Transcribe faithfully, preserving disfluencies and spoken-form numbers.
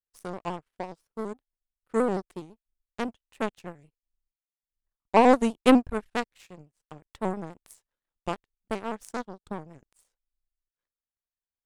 so are falsehood, cruelty, and treachery. All the imperfections are torments, but they are subtle torments.